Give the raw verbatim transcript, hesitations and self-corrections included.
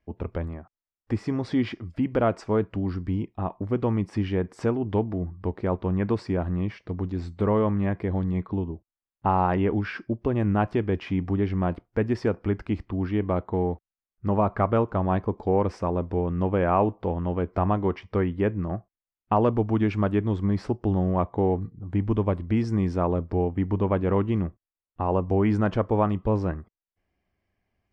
utrpenia. Ty si musíš vybrať svoje túžby a uvedomiť si, že celú dobu, dokiaľ to nedosiahneš, to bude zdrojom nejakého nekľudu. A je už úplne na tebe, či budeš mať päťdesiat plytkých túžieb ako nová kabelka Michael Kors, alebo nové auto, nové Tamagotchi, to je jedno. Alebo budeš mať jednu zmysluplnú, ako vybudovať biznis, alebo vybudovať rodinu, alebo ísť na čapovaný Plzeň.